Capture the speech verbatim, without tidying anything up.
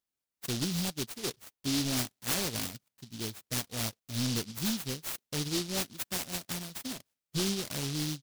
So we have the choice. Do we want our life to be a spotlight aimed at Jesus, or do we want the spotlight on ourselves? Who are we